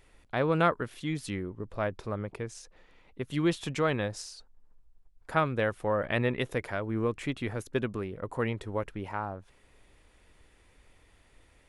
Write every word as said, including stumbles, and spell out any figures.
"I will not refuse you," replied Telemachus, "if you wish to join us. Come, therefore, and in Ithaca we will treat you hospitably according to what we have."